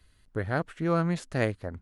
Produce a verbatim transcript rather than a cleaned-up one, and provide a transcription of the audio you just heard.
Perhaps you are mistaken.